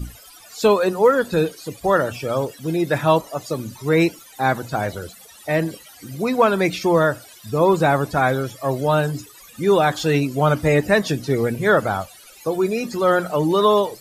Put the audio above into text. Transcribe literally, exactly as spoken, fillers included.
So in order to support our show, we need the help of some great advertisers. And we want to make sure those advertisers are ones you'll actually want to pay attention to and hear about. But we need to learn a little